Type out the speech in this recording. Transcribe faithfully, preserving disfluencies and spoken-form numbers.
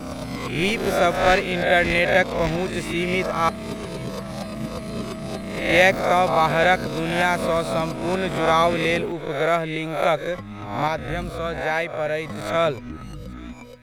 द्वीप सब पर इंटरनेटक पहुँच सीमित आ किएक तऽ बाहरक दुनियासँ संपूर्ण जुड़ाव लेल उपग्रह लिंकक माध्यमसँ जाय पड़ैत छल।